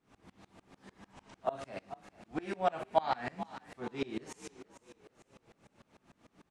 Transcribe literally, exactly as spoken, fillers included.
Okay, we want to find for these